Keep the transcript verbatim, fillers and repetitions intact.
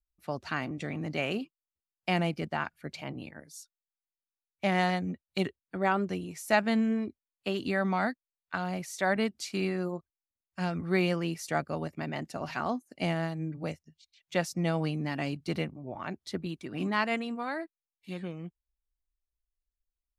full time during the day. And I did that for ten years. And it around the seven, eight year mark, I started to um, really struggle with my mental health and with just knowing that I didn't want to be doing that anymore. Mm-hmm.